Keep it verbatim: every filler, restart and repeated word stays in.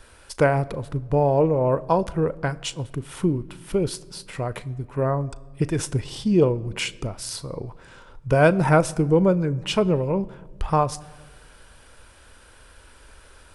Instead of the ball or outer edge of the foot first striking the ground, it is the heel which does so. Then has the woman in general passed